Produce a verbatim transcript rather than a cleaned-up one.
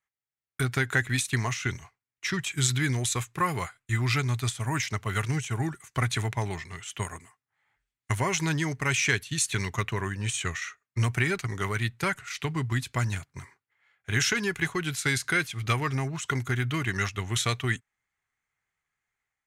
Это как вести машину. Чуть сдвинулся вправо, и уже надо срочно повернуть руль в противоположную сторону. Важно не упрощать истину, которую несешь, но при этом говорить так, чтобы быть понятным. Решение приходится искать в довольно узком коридоре между высотой